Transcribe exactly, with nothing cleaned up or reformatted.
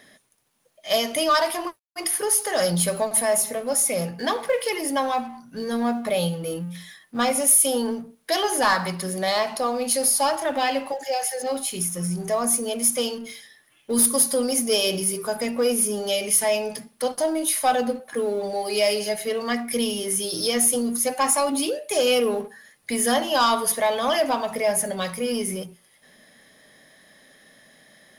É, tem hora que é muito frustrante, eu confesso para você. Não porque eles não, a- não aprendem, mas assim, pelos hábitos, né? Atualmente eu só trabalho com crianças autistas, então assim, eles têm os costumes deles e qualquer coisinha, eles saem t- totalmente fora do prumo e aí já vira uma crise. E assim, você passar o dia inteiro pisando em ovos para não levar uma criança numa crise,